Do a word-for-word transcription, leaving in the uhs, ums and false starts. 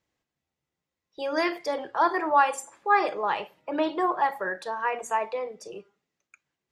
He lived an otherwise quiet life and made no effort to hide his identity.